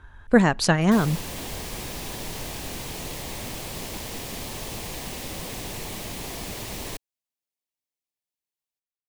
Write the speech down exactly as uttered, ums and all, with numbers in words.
Perhaps I am.